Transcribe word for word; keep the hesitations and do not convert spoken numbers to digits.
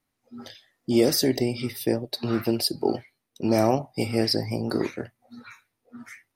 Yesterday he felt invincible, now he has a hangover.